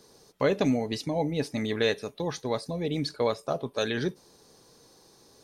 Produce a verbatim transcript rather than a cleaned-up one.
Поэтому весьма уместным является то, что в основе Римского статута лежит